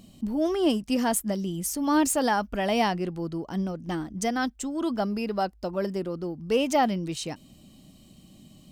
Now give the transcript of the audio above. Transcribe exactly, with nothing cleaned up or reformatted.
ಭೂಮಿಯ ಇತಿಹಾಸ್ದಲ್ಲಿ ಸುಮಾರ್ಸಲ ಪ್ರಳಯ ಆಗಿರ್ಬೋದು ಅನ್ನೋದ್ನ ಜನ ಚೂರೂ ಗಂಭೀರ್ವಾಗ್ ತಗೊಳ್ದಿರೋದು ಬೇಜಾರಿನ್ ವಿಷ್ಯ.